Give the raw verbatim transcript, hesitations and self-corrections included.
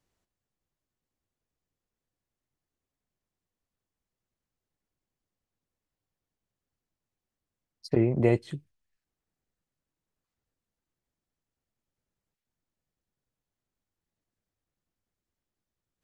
Sí, de hecho,